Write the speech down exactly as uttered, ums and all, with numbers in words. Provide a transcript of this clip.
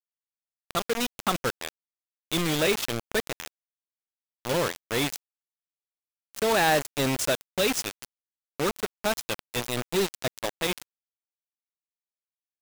Company comforted, emulation quickened, glory raised. So as in such places, worship custom is in his exaltation.